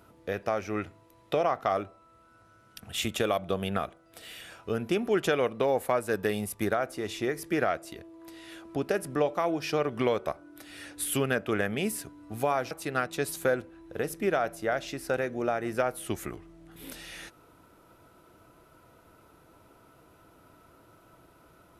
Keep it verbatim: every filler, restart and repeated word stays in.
etajul toracal și cel abdominal. În timpul celor două faze de inspirație și expirație, puteți bloca ușor glota. Sunetul emis vă ajută în acest fel respirația și să regularizați suflul.